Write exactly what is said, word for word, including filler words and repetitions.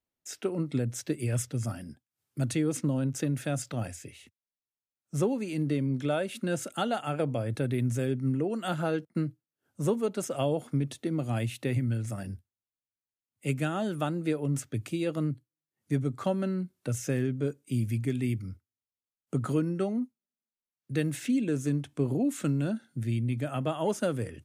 und letzte Erste sein. Matthäus neunzehn, Vers dreißig. So wie in dem Gleichnis alle Arbeiter denselben Lohn erhalten, so wird es auch mit dem Reich der Himmel sein. Egal wann wir uns bekehren, wir bekommen dasselbe ewige Leben. Begründung: Denn viele sind Berufene, wenige aber auserwählt.